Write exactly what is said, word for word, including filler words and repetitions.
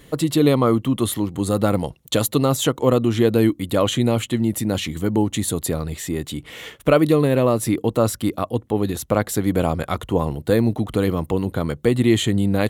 Platitelia majú túto službu zadarmo. Často nás však o radu žiadajú i ďalší návštevníci našich webov či sociálnych sietí. V pravidelnej relácii otázky a odpovede z praxe vyberáme aktuálnu tému, ku ktorej vám ponúkame päť riešení najčastejších